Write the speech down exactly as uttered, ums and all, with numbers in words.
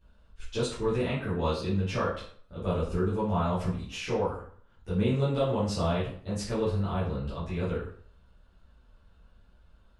just where the anchor was in the chart, about a third of a mile from each shore, the mainland on one side and Skeleton Island on the other.